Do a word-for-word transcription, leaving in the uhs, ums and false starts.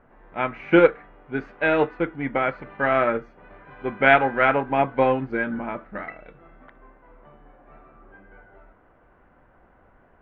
I'm shook. This L took me by surprise. The battle rattled my bones and my pride.